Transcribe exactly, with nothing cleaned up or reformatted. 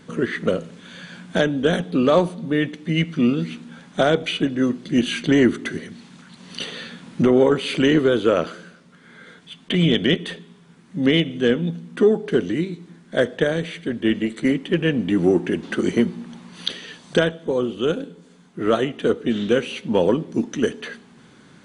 Krishna. And that love made people absolutely slave to him. The word slave has a T in it, made them totally attached, dedicated and devoted to him. That was the write-up in that small booklet.